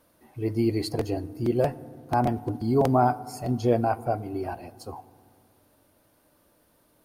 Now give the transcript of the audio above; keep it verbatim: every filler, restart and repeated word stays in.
li diris tre ĝentile, tamen kun ioma senĝena familiareco.